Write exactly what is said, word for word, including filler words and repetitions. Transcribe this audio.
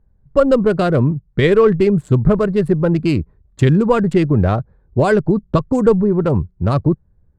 ఒప్పందం ప్రకారం payroll team శుభ్రపరిచే సిబ్బందికి చెల్లుబాటు చేయకుండా వాళ్లకు తక్కువ డబ్బు ఇవ్వడం నాకు